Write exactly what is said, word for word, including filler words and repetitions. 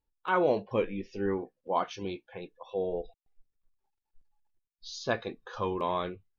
I won't put you through watching me paint the whole second coat on.